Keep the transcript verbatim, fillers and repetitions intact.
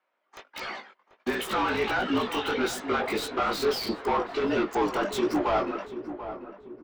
De tota manera, no totes les plaques base suporten el voltatge dual.